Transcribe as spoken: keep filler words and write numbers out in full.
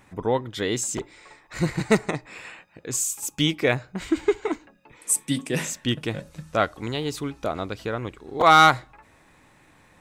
Брок, Джесси. Спика. Спика. Спика. Так, у меня есть ульта, надо херануть. Уа!